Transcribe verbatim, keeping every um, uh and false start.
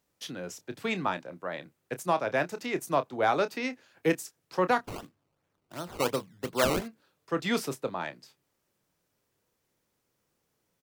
is between mind and brain. It's not identity, it's not duality, it's production. Uh, so the, the brain produces the mind.